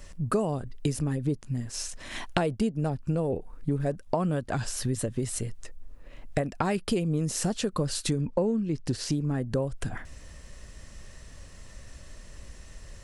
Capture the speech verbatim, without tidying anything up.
God is my witness. I did not know you had honored us with a visit, and I came in such a costume only to see my daughter.